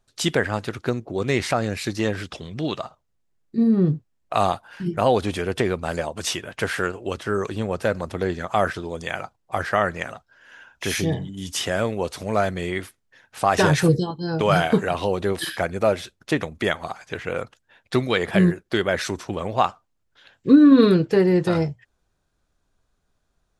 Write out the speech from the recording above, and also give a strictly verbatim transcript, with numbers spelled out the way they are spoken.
基本上就是跟国内上映时间是同步的。嗯，啊，然后我就觉得这个蛮了不起的，这是我这是因为我在蒙特利尔已经二十多年了，二十二年了，这是以是以前我从来没发现，感受到的。对，然后我就感觉到是这种变化，就是中国也开嗯始对外输出文化。嗯，对对啊。对。